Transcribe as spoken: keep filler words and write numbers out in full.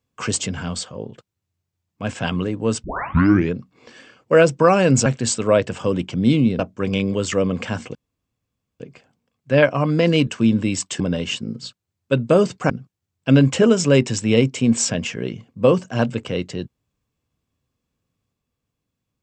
Christian household. My family was Presbyterian, whereas Brian's practiced the rite of Holy Communion upbringing was Roman Catholic. There are many between these two nations, but both practiced, and until as late as the eighteenth century, both advocated